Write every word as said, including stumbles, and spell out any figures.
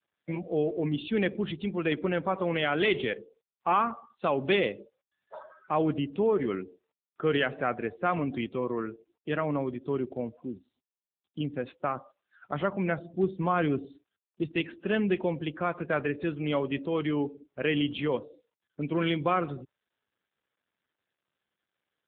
o, o misiune pur și simplu de a-i pune în fața unei alegeri, A sau B. Auditoriul căruia se adresa Mântuitorul era un auditoriu confuz, infestat. Așa cum ne-a spus Marius, este extrem de complicat să te adresezi unui auditoriu religios, într-un limbaj